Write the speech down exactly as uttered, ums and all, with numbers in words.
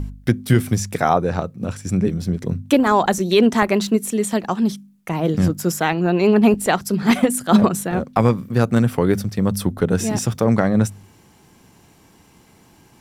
Bedürfnisgrade hat nach diesen Lebensmitteln. Genau, also jeden Tag ein Schnitzel ist halt auch nicht geil ja. sozusagen, sondern irgendwann hängt es ja auch zum Hals raus. Ja. Ja. Aber wir hatten eine Folge zum Thema Zucker. Das ja. ist auch darum gegangen, dass